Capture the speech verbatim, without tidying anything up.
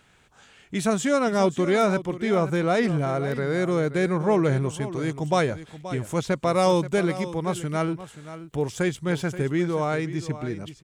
Y sancionan a autoridades deportivas de la isla al heredero de Denis Robles en los ciento diez con vallas, quien fue separado del equipo nacional por seis meses debido a indisciplinas.